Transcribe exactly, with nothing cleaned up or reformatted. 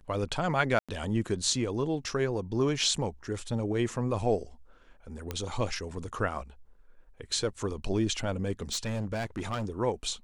By the time I got down, you could see a little trail of bluish smoke drifting away from the hole, and there was a hush over the crowd, except for the police trying to make them stand back behind the ropes.